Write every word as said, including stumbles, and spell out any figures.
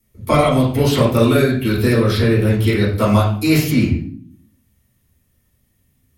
Paramount Plusalta löytyy Taylor Sheridanin kirjoittama Esi